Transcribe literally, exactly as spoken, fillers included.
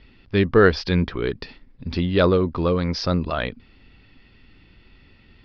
They burst into it, into yellow glowing sunlight.